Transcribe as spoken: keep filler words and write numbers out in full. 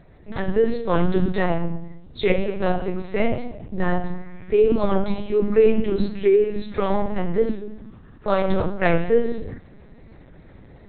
At this point in time, Jessica accepts that they want Ukraine to stay strong at this point of crisis.